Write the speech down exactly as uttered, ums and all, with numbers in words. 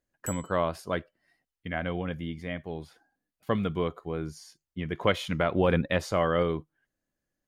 come across. Like, you know, I know one of the examples from the book was, you know, the question about what an S R O